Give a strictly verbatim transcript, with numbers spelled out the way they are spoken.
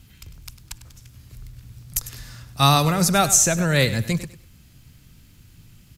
Uh, when I was about seven or eight, and I think that